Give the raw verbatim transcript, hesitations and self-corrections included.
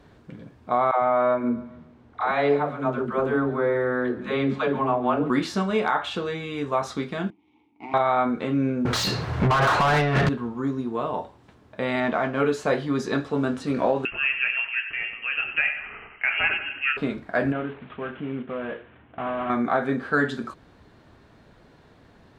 Um, I have another brother where they played one-on-one recently, actually last weekend. Um, and my client did really well. And I noticed that he was implementing all the working. I noticed it's working, but um, I've encouraged the